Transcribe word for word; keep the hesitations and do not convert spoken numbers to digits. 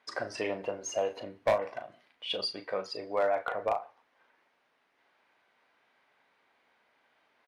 considering themselves important just because they were acrobat.